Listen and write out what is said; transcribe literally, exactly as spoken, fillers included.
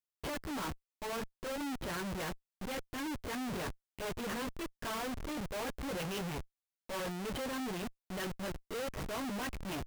चकमा और तोंगचांग्या या तंगचांग्या ऐतिहासिक काल से बौद्ध रहे हैं और मिजोरम में लगभग एक सौ मठ हैं।